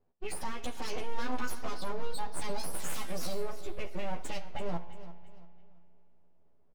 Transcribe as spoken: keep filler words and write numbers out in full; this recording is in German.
Ich halte für einen Mann, das Person sozialistischer Gesinnung die Bibliothek benutzt.